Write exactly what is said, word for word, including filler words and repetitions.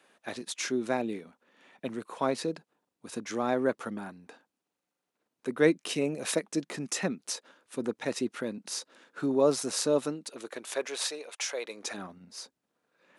at its true value, and requited with a dry reprimand. The great king affected contempt for the petty prince, who was the servant of a confederacy of trading towns.